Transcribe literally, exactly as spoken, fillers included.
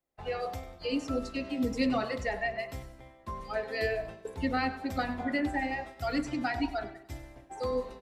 यही सोच के कि मुझे नॉलेज ज़्यादा है, और उसके बाद फिर कॉन्फिडेंस आया, नॉलेज के बाद ही कॉन्फिडेंस। तो